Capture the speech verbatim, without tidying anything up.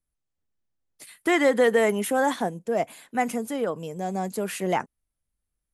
对对对对，你说的很对。曼城最有名的呢，就是两